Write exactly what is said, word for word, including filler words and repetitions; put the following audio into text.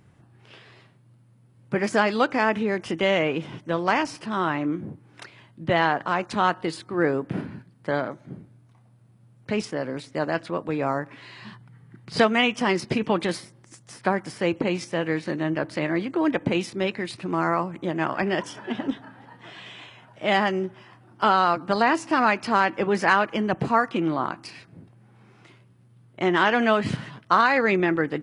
But as I look out here today, the last time that I taught this group, the pace setters, yeah, that's what we are. So many times people just start to say pace setters and end up saying, are you going to pacemakers tomorrow? You know, and that's, and, and uh, the last time I taught, it was out in the parking lot. And I don't know if I remember the